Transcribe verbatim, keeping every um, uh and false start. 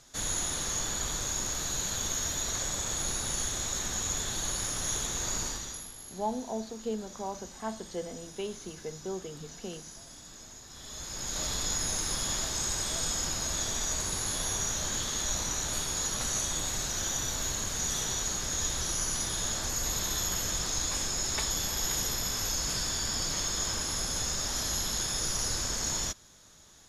Wong also came across as hesitant and evasive when building his case.